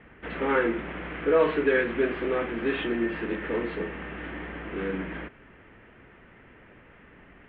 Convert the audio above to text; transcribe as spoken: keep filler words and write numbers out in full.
time, but also there has been some opposition in the city council. And